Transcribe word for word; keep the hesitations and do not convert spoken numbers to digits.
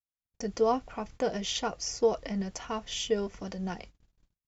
the dwarf crafted a sharp sword and a tough shield for the knight